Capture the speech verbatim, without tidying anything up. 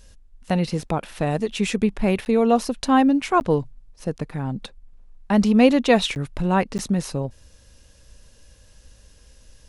"Then it is but fair that you should be paid for your loss of time and trouble," said the Count, and he made a gesture of polite dismissal.